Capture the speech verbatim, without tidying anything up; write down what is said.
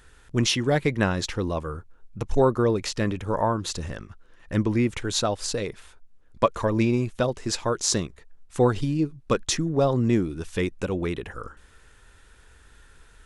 When she recognized her lover, the poor girl extended her arms to him and believed herself safe. But Carlini felt his heart sink, for he but too well knew the fate that awaited her.